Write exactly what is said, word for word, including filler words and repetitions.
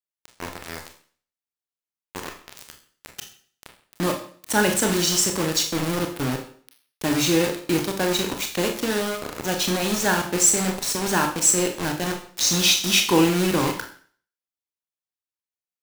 No, sanice blíží se konec školního roku. Takže je to tak, že už teď začínají zápisy, nebo jsou zápisy na ten příští školní rok.